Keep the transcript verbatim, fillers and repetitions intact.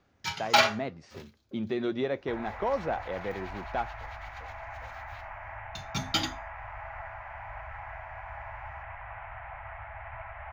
Telemedicine. Intendo dire che una cosa è avere risultati.